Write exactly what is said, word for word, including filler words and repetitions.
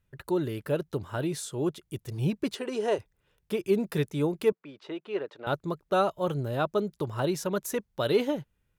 Art को लेकर तुम्हारी सोच इतनी पिछड़ी है कि इन कृतियों के पीछे की रचनात्मकता और नयापन तुम्हारी समझ से परे है।